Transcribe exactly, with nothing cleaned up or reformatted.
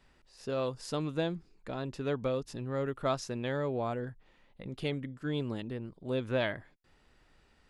So some of them got into their boats and rowed across the narrow water and came to Greenland and lived there.